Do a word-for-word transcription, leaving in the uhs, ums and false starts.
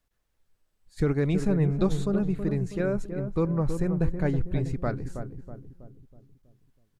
Se organizan en dos zonas diferenciadas en torno a sendas calles principales.